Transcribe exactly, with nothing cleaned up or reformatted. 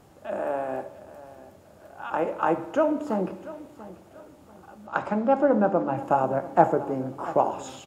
Uh, I, I don't think, I can never remember my father ever being cross.